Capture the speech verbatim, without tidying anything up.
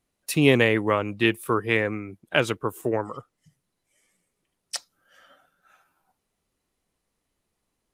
T N A run did for him as a performer?